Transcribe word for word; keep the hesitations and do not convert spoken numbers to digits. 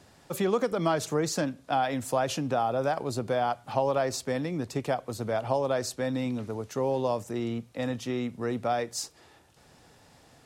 If you look at the most recent uh, inflation data, that was about holiday spending. The tick-up was about holiday spending, the withdrawal of the energy rebates.